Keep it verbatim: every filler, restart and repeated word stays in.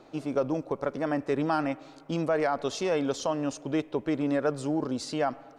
classifica, dunque praticamente rimane invariato sia il sogno scudetto per i nerazzurri sia